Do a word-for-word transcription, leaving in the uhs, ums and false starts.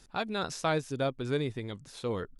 I've not sized it up as anything of the sort.